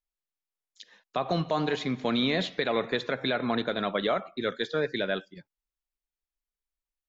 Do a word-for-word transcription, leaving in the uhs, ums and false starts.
Va compondre simfonies per a l'Orquestra Filharmònica de Nova York i l'Orquestra de Filadèlfia.